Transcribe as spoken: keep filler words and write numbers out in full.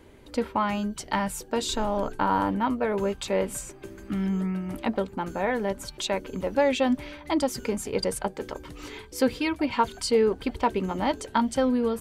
to find a special uh, number, which is um, a build number. Let's check in the version, and as you can see, it is at the top. So here we have to keep tapping on it until we will